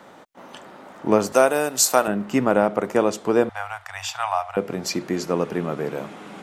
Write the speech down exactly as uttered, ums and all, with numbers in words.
Les d'ara ens fan enquimerar perquè les podem veure créixer a l'arbre a principis de la primavera.